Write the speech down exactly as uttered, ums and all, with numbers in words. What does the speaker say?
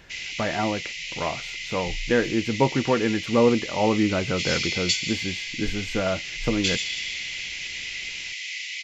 by Alec Ross. So there is a book report, and it's relevant to all of you guys out there, because this is this is uh, something that